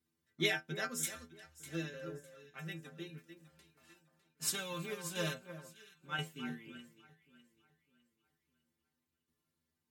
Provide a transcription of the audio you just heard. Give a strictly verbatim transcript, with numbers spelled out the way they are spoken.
Yeah, but that was the, I think the big, so here's uh, my theory.